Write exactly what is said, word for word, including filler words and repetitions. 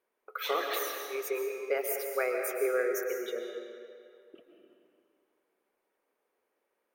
Clocks using Best Ways Heroes engine.